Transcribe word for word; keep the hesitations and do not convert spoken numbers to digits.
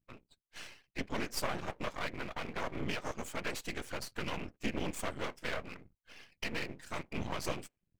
Die Polizei hat nach eigenen Angaben mehrere Verdächtige festgenommen, die nun verhört werden. In den Krankenhäusern